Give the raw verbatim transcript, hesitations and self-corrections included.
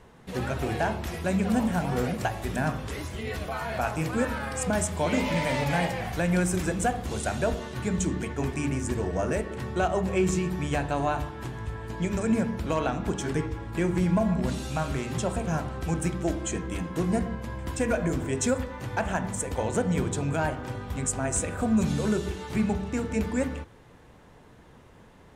từ các đối tác là những ngân hàng lớn tại Việt Nam. Và tiên quyết, Smiles có được như ngày hôm nay là nhờ sự dẫn dắt của giám đốc kiêm chủ tịch công ty Digital Wallet là ông Eiji Miyakawa. Những nỗi niềm, lo lắng của chủ tịch đều vì mong muốn mang đến cho khách hàng một dịch vụ chuyển tiền tốt nhất. Trên đoạn đường phía trước, ắt hẳn sẽ có rất nhiều chông gai, nhưng Smiles sẽ không ngừng nỗ lực vì mục tiêu tiên quyết